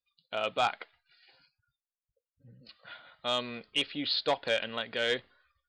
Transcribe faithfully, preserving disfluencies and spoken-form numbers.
uh, back. Um, if you stop it and let go,